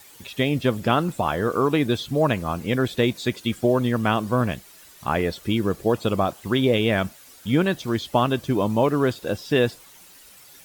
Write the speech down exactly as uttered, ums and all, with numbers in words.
Exchange of gunfire early this morning on Interstate sixty-four near Mount Vernon. I S P reports at about three a.m. units responded to a motorist assist